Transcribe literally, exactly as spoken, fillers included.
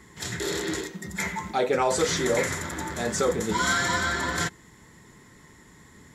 I can also shield, and so can he.